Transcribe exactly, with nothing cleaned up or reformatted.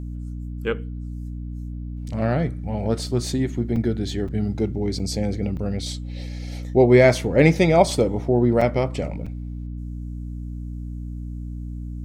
Yep. All right. Well, let's let's see if we've been good this year. We've been good boys, and Santa's going to bring us what we asked for. Anything else, though, before we wrap up, gentlemen?